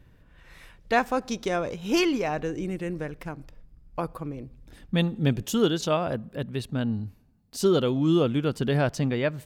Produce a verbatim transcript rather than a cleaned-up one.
Derfor gik jeg helt hjertet ind i den valgkamp og kom ind. Men, men betyder det så, at, at hvis man sidder derude og lytter til det her og tænker, jeg vil